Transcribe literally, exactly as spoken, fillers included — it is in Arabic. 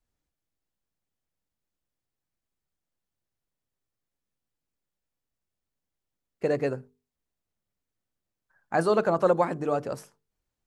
كده كده. عايز اقول لك انا طالب واحد دلوقتي اصلا.